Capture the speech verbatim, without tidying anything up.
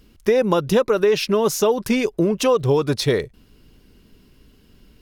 તે મધ્ય પ્રદેશનો સૌથી ઊંચો ધોધ છે.